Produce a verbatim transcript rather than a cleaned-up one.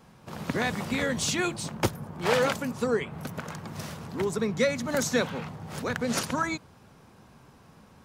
Grab your gear and shoot! You're up in three. Rules of engagement are simple. Weapons free.